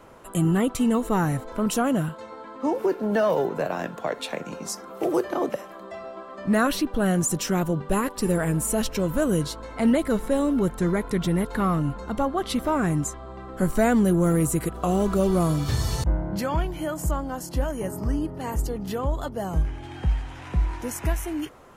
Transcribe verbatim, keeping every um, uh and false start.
In nineteen oh five, from China. Who would know that I'm part Chinese? Who would know that? Now she plans to travel back to their ancestral village and make a film with director Jeanette Kong about what she finds. Her family worries it could all go wrong. Join Hillsong Australia's lead pastor Joel Abell discussing the